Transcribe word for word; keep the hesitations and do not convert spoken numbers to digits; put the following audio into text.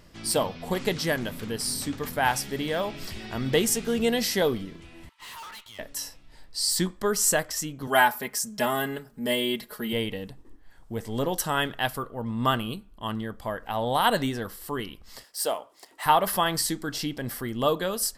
So, quick agenda for this super fast video. I'm basically going to show you how to get super sexy graphics done, made, created with little time, effort, or money on your part. A lot of these are free. So, how to find super cheap and free logos,